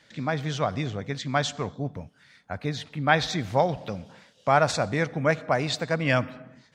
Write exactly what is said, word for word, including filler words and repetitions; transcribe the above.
que mais visualizam, aqueles que mais se preocupam, aqueles que mais se voltam para saber como é que o país está caminhando.